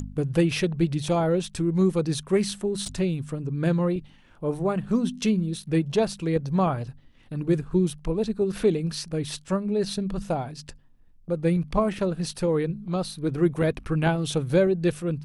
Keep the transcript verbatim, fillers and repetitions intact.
but they should be desirous to remove a disgraceful stain from the memory of one whose genius they justly admired, and with whose political feelings they strongly sympathized. But the impartial historian must with regret pronounce a very different